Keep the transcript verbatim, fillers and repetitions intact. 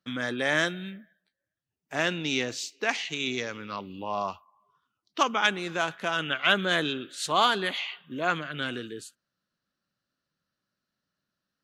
أملا أن يستحيي من الله. طبعا إذا كان عمل صالح لا معنى للاستحياء.